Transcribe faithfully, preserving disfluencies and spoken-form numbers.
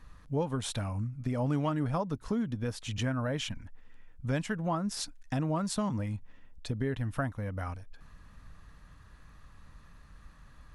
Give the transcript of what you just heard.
Wolverstone, the only one who held the clue to this degeneration, ventured once, and once only, to beard him frankly about it.